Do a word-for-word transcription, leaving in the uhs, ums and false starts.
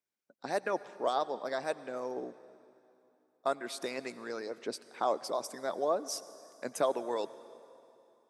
I had no problem. Like, I had no understanding really of just how exhausting that was until the world